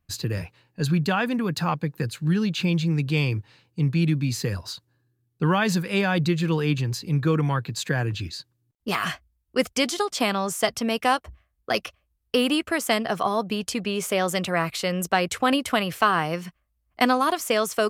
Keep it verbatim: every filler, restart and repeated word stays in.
today as we dive into a topic that's really changing the game in B two B sales: the rise of A I digital agents in go-to-market strategies. Yeah, with digital channels set to make up like eighty percent of all B two B sales interactions by twenty twenty-five, and a lot of sales folks